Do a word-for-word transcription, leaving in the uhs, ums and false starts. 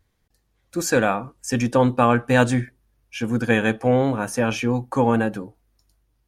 Tout cela, c'est du temps de parole perdu, je voudrais répondre à Sergio Coronado.